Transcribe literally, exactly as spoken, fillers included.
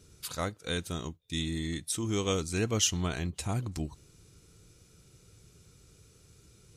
fragt, Alter, ob die Zuhörer selber schon mal ein Tagebuch